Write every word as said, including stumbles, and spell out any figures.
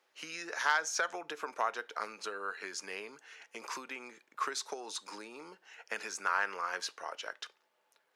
He has several different projects under his name, including Chris Cole's Gleam and his Nine Lives project.